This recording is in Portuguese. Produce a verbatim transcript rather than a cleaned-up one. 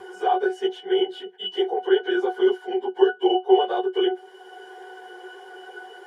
usada recentemente e quem comprou a empresa foi o fundo Porto, comandado pelo